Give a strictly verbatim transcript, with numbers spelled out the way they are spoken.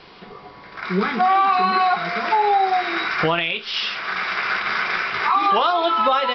One. Oh! One H. Oh! Well, let's buy that.